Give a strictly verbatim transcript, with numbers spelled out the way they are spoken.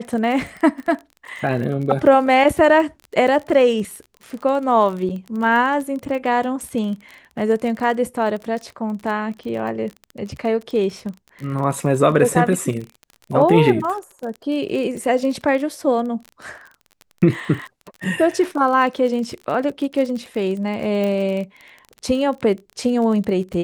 né? Caramba. A promessa era, era três, ficou nove, mas entregaram sim. Mas eu tenho cada história pra te contar que, olha, é de cair o queixo. Nossa, mas obra é Você sempre sabe... assim. Não oh, tem jeito. Nossa, que a gente perde o sono. Se eu te falar que a gente... Olha o que, que a gente fez, né? É... Tinha, o, tinha o empreiteiro,